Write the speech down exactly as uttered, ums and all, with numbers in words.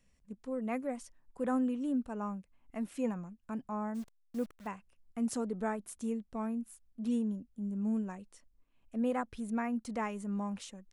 The poor negress could only limp along, and Philammon, unarmed, looked back, and saw the bright steel points gleaming in the moonlight, and made up his mind to die as a monk should.